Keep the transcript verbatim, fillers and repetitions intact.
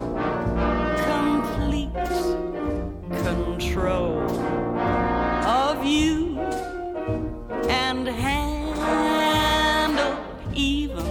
complete control of you and handle even